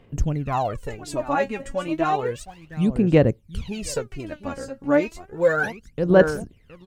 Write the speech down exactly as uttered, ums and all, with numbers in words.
twenty dollar thing. So if I give twenty dollars, you can get a case of peanut butter, right? Where it lets